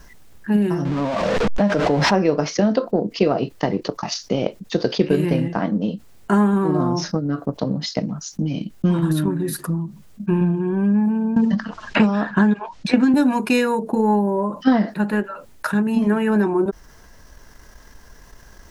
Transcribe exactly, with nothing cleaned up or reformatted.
あのなんかこう作業が必要なとこ木は行ったりとかしてちょっと気分転換に、あうん、そんなこともしてますね。うん、あそうですか。うーんなんかあの自分で模型をこう、はい、例えば紙のようなもの